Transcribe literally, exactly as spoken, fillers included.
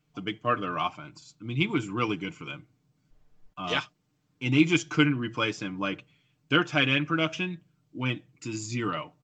a big part of their offense. I mean, he was really good for them. Uh, yeah. And they just couldn't replace him. Like, their tight end production went to zero